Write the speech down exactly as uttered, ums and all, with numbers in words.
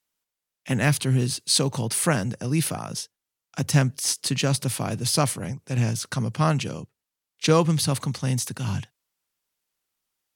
and after his so-called friend, Eliphaz, attempts to justify the suffering that has come upon Job, Job himself complains to God.